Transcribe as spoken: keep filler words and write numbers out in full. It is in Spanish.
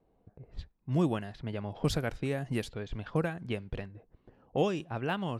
Muy buenas, me llamo José García y esto es Mejora y Emprende. Hoy hablamos